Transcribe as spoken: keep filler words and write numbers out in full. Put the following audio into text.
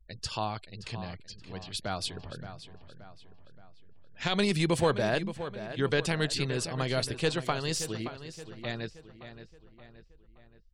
and talk and connect with your spouse or your partner. How many of you before bed, your bedtime routine is, oh my gosh, the kids are finally asleep, and it's